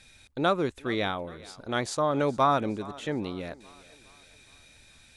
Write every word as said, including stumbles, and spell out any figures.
Another three hours, and I saw no bottom to the chimney yet.